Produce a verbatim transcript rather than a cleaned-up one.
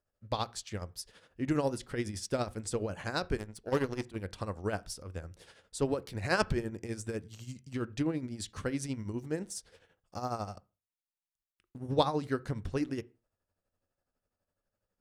box jumps. You're doing all this crazy stuff. And so what happens, or you're at least doing a ton of reps of them. So what can happen is that you're doing these crazy movements uh, while you're completely